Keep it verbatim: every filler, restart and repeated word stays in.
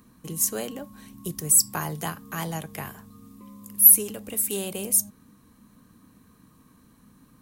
el suelo y tu espalda alargada. Si lo prefieres,